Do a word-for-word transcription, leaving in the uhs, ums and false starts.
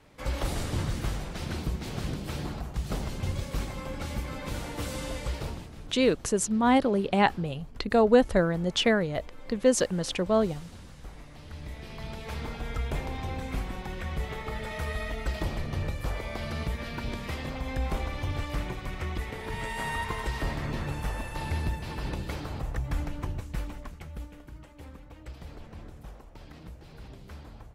Jukes is mightily at me to go with her in the chariot to visit Mister William.